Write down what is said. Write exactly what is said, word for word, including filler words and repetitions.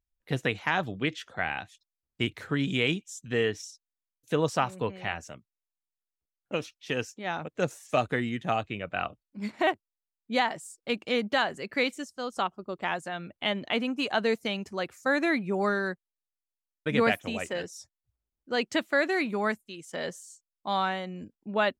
because they have witchcraft, it creates this philosophical mm-hmm. chasm. It's just, yeah. what the fuck are you talking about? Yes, it, it does. It creates this philosophical chasm. And I think the other thing to like further your, your thesis, like to further your thesis on what